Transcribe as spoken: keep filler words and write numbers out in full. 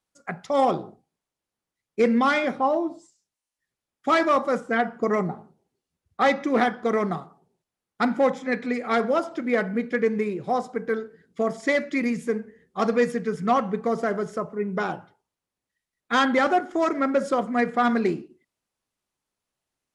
at all. In my house, five of us had corona. I too had corona. Unfortunately, I was to be admitted in the hospital for safety reason. Otherwise, it is not because I was suffering bad. And the other four members of my family